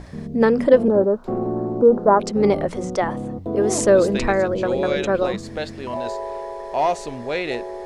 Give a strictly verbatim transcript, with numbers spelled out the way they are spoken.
None could have noticed the exact minute of his death. It was so entirely unjuggling. Especially on this awesome weighted